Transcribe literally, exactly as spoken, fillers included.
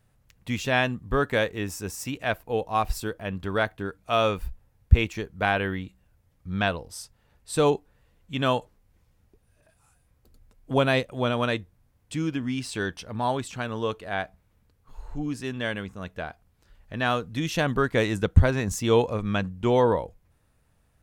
Dushan Burka is the C F O officer and director of Patriot Battery Metals. So, you know, when I when I when I do the research, I'm always trying to look at who's in there and everything like that. And now Dushan Burka is the president and C E O of Maduro.